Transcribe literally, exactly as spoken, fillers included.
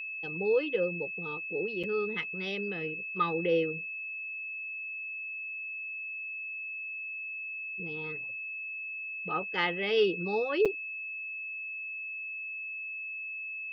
muối, đường, bột ngọt, củ vị hương, hạt nêm, rồi màu đều nè, bột cà ri, muối,